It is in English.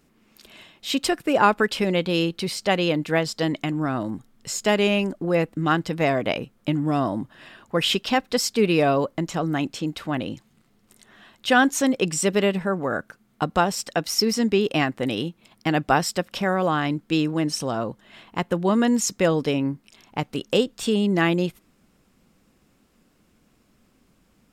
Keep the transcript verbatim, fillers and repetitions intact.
She took the opportunity to study in Dresden and Rome, studying with Monteverdi in Rome, where she kept a studio until nineteen twenty. Johnson exhibited her work, a bust of Susan B. Anthony and a bust of Caroline B. Winslow, at the Woman's Building at the eighteen ninety